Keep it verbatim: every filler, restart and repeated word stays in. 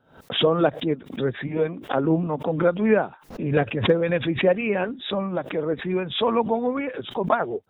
son las que reciben alumnos con gratuidad y las que se beneficiarían son las que reciben solo con copago.